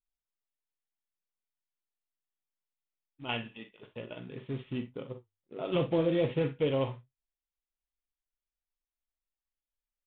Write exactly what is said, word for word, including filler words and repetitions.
Maldito sea, la necesito. Lo, lo podría hacer, pero